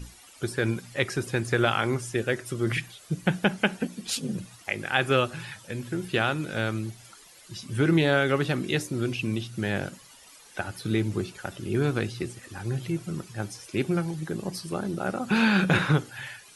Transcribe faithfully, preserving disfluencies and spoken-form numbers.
bisschen existenzielle Angst direkt zu Beginn. Nein, also in fünf Jahren, ähm, ich würde mir, glaube ich, am ehesten wünschen, nicht mehr da zu leben, wo ich gerade lebe, weil ich hier sehr lange lebe, mein ganzes Leben lang, um genau zu sein, leider.